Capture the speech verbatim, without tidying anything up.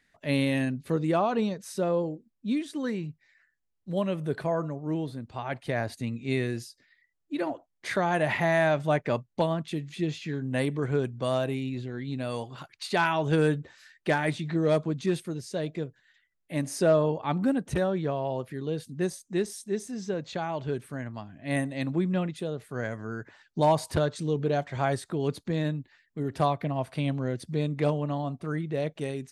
And for the audience, so usually one of the cardinal rules in podcasting is you don't try to have like a bunch of just your neighborhood buddies or, you know, childhood guys you grew up with just for the sake of. And so I'm going to tell y'all, if you're listening, this, this, this is a childhood friend of mine, and, and we've known each other forever, lost touch a little bit after high school. It's been, we were talking off camera, it's been going on three decades.